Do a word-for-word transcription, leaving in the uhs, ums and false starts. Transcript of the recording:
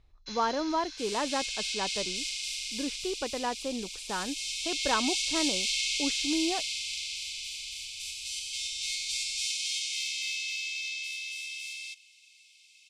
वारंवार केला जात असला तरी, दृष्टिपटलाचे नुकसान हे प्रामुख्याने ऊष्मीय